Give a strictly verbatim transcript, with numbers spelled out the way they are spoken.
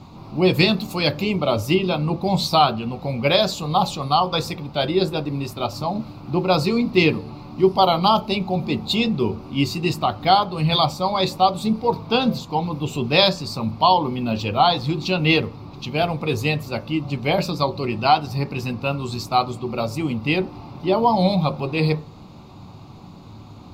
O evento foi aqui em Brasília, no CONSAD, no Congresso Nacional das Secretarias de Administração do Brasil inteiro. E o Paraná tem competido e se destacado em relação a estados importantes como o do Sudeste, São Paulo, Minas Gerais, Rio de Janeiro. Tiveram presentes aqui diversas autoridades representando os estados do Brasil inteiro e é uma honra poder